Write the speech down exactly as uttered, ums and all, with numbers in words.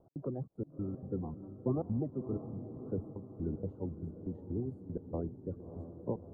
commerce demain. On a une méthodologie très simple, la chambre de chez nous, c'est d'avoir une expertise forte